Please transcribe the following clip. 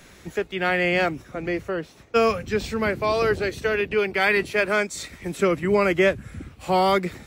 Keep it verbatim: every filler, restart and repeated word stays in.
fifty-nine A M on May first. So just for my followers, I started doing guided shed hunts. And so if you want to get hog